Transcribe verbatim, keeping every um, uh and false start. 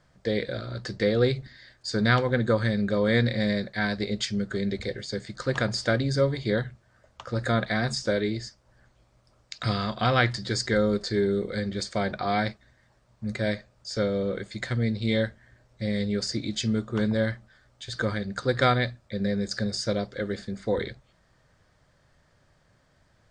day, uh, to daily. So now we're going to go ahead and go in and add the Ichimoku indicator. So if you click on studies over here, click on add studies. Uh, I like to just go to and just find I. Okay, so if you come in here and you'll see Ichimoku in there, just go ahead and click on it, and then it's going to set up everything for you.